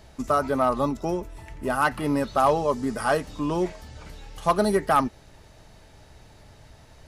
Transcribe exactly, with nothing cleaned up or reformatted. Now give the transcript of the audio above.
जनता जनार्दन को यहाँ के नेताओं और विधायक लोग ठगने के काम